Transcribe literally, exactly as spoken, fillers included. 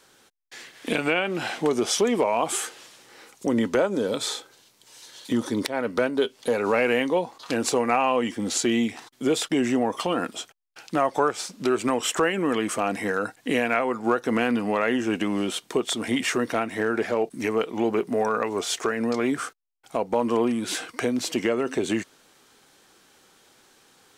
And then with the sleeve off, when you bend this, you can kind of bend it at a right angle, and so now you can see this gives you more clearance. Now, of course, there's no strain relief on here, and I would recommend, and what I usually do is put some heat shrink on here to help give it a little bit more of a strain relief. I'll bundle these pins together because you